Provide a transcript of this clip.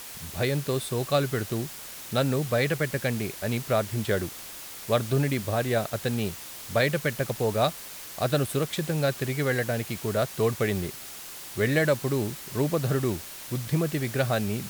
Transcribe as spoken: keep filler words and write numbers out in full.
భయంతో శోకాలు పెడ్తూ నన్ను బయట పెట్టకండి అని ప్రార్థించాడు. వర్ధనుడి భార్య అతన్ని బయట పెట్టకపోగా అతను సురక్షితంగా తిరిగి వెళ్ళటానికి కూడా తోడ్పడింది. వెళ్ళేటప్పుడు రూపధరుడు బుద్ధిమతి విగ్రహాన్ని